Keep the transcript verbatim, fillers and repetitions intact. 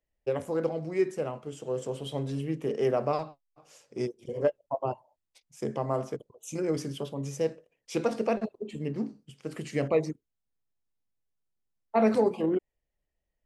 Il y a la forêt de Rambouillet, tu sais, elle est un peu sur, sur soixante-dix-huit et, et là-bas. Et c'est vraiment pas mal. C'est pas mal. c'est pas mal. Sinon, il y a aussi le soixante-dix-sept. Je sais pas, je t'ai pas demandé, tu venais d'où? Peut-être que tu viens pas. Ah, d'accord, ok, oui.